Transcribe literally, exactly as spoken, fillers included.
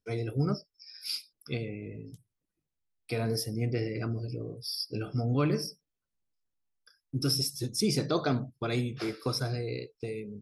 rey de los hunos, eh, que eran descendientes, de, digamos, de los, de los mongoles. Entonces, sí, se tocan por ahí de cosas de, de,